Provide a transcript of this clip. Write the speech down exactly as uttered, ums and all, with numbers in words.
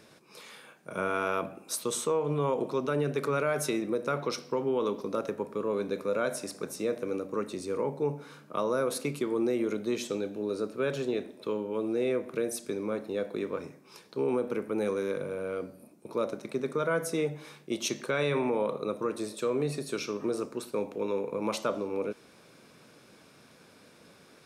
Стосовно укладання декларацій, ми також пробували укладати паперові декларації з пацієнтами на протязі року, але оскільки вони юридично не були затверджені, то вони, в принципі, не мають ніякої ваги. Тому ми припинили укладати такі декларації і чекаємо на протязі цього місяця, що ми запустимо повномасштабну